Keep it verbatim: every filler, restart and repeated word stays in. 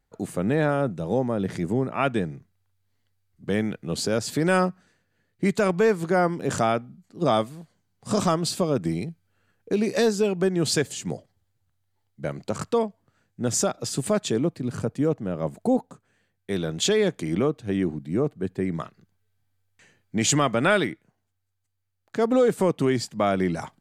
ופניה דרומה לכיוון עדן. בין נושא הספינה התערבב גם אחד רב, חכם ספרדי, אליעזר בן יוסף שמו. באמתחתו נשא אסופת שאלות הלכתיות מהרב קוק אל אנשי הקהילות היהודיות בתימן. נשמע בנאלי? קבלו איפה טוויסט בעלילה.